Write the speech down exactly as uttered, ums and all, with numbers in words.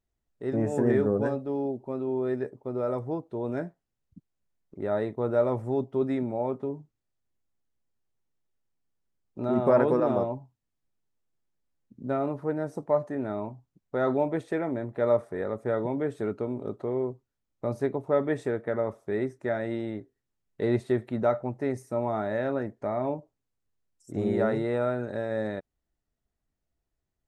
Ele Sim, se morreu lembrou, né? quando, quando, ele, quando ela voltou, né? E aí, quando ela voltou de moto. E qual Não, era a ou cor da moto? não. Não, não foi nessa parte, não. Foi alguma besteira mesmo que ela fez. Ela fez alguma besteira. Eu tô, eu tô. Não sei qual foi a besteira que ela fez, que aí eles teve que dar contenção a ela e tal. E aí Sim. ela, é,